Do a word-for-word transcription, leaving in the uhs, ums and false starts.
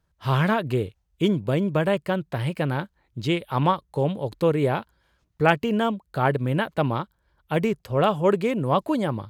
ᱦᱟᱦᱟᱲᱟᱜ ᱜᱮ ! ᱤᱧ ᱵᱟᱹᱧ ᱵᱟᱰᱟᱭ ᱠᱟᱱ ᱛᱟᱦᱮᱸ ᱠᱟᱱᱟ ᱡᱮ ᱟᱢᱟᱜ ᱠᱚᱢ ᱚᱠᱛᱚ ᱨᱮᱭᱟᱜ ᱯᱞᱟᱴᱤᱱᱟᱢ ᱠᱟᱨᱰ ᱢᱮᱱᱟᱜ ᱛᱟᱢᱟ ᱾ ᱟᱹᱰᱤ ᱛᱷᱚᱲᱟ ᱦᱚᱲ ᱜᱮ ᱱᱚᱶᱟ ᱠᱚ ᱧᱟᱢᱟ ᱾